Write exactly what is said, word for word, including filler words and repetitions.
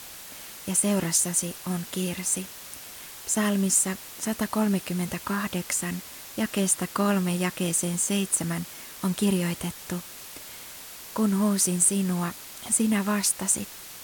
ja seurassasi on Kirsi. Psalmissa sata kolmekymmentäkahdeksan, jakeesta kolme jakeeseen seitsemän on kirjoitettu: kun huusin sinua, sinä vastasit.